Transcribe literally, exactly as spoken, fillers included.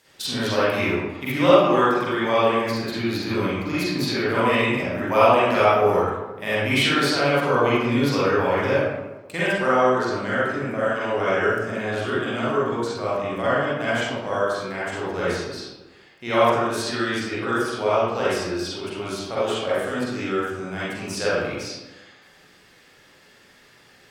listeners like you. If you love the work that the Rewilding Institute is doing, please consider donating at rewilding dot org. And be sure to sign up for our weekly newsletter while you're there. Kenneth Brower is an American environmental writer and has written a number of books about the environment, national parks, and natural places. He authored the series The Earth's Wild Places, which was published by Friends of the Earth in the nineteen seventies.